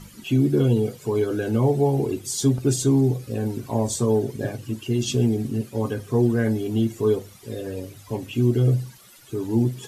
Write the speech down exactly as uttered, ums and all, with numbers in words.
computer and your, for your Lenovo, it's SuperZoo, and also the application you need, or the program you need for your uh, computer to root